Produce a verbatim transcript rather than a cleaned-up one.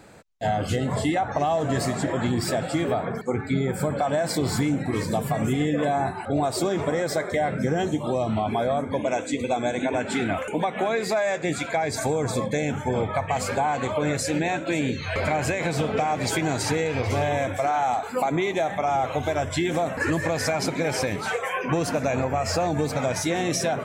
A gente aplaude esse tipo de iniciativa porque fortalece os vínculos da família com a sua empresa, que é a Grande Coamo, a maior cooperativa da América Latina. Uma coisa é dedicar esforço, tempo, capacidade, conhecimento em trazer resultados financeiros, né, para a família, para a cooperativa, num processo crescente. Busca da inovação, busca da ciência,